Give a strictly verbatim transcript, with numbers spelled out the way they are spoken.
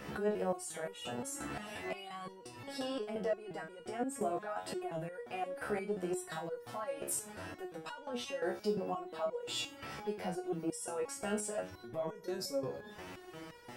good illustrations. And he and W W Denslow got together and created these color plates that the publisher didn't want to publish because it would be so expensive. Why would Denslow